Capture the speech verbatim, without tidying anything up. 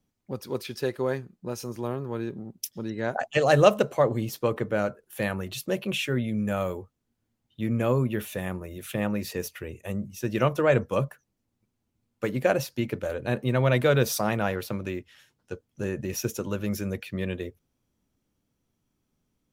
What's what's your takeaway? Lessons learned? What do you what do you got? I, I love the part where you spoke about family, just making sure you know, you know your family, your family's history. And you said you don't have to write a book, but you got to speak about it. And you know, when I go to Sinai or some of the the the, the assisted livings in the community,